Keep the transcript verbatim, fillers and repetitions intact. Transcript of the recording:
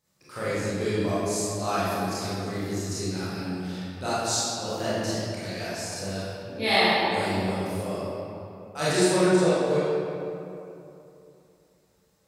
crazy boombox life and it's kind of revisiting that, and that's authentic, I guess, to yeah. where you were before. I just want to talk quick.